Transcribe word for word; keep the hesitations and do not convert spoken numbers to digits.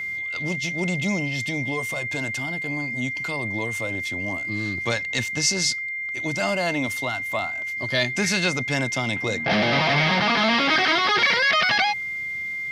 What, you, what are you doing? You're just doing glorified pentatonic? I mean, you can call it glorified if you want. Mm. But if this is, without adding a flat five. Okay. This is just a pentatonic lick.